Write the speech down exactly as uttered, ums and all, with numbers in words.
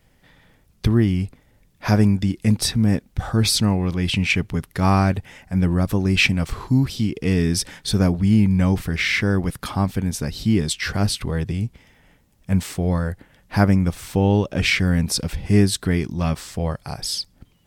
Three, having the intimate personal relationship with God and the revelation of who He is so that we know for sure with confidence that He is trustworthy. And four, having the full assurance of His great love for us.